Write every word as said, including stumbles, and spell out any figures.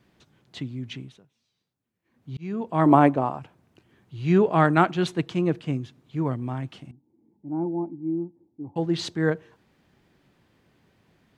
to you, Jesus. You are my God. You are not just the King of Kings. You are my King. And I want you, your Holy Spirit,